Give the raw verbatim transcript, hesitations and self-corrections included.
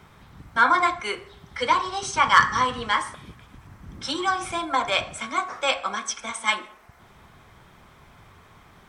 まもなく下り列車が参ります。黄色い線まで下がってお待ちください。